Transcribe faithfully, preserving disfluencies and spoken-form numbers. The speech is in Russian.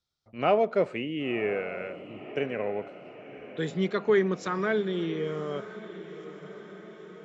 Навыков и, э, тренировок. То есть никакой эмоциональный, э